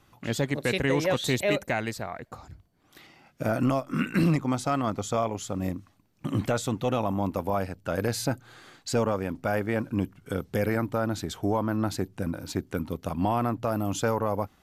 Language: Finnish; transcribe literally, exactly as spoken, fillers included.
Ja sekin, Mut Petri, uskot jos, siis pitkään lisäaikaan. No, niin kuin mä sanoin tuossa alussa, niin tässä on todella monta vaihetta edessä. Seuraavien päivien, nyt perjantaina, siis huomenna, sitten, sitten tota maanantaina on seuraava